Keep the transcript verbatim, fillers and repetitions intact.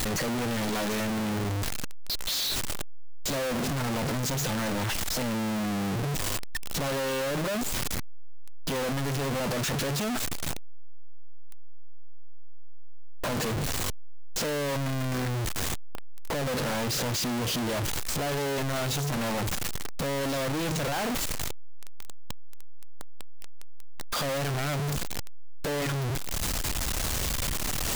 se viene la de la de no, la prensa está nueva en la de Orban, que realmente tiene como por fecha. Ok, um, ¿cuál otra? Esta así viejilla, la de no, esa está nueva. Eh, la volví a cerrar. Joder, man. Eh,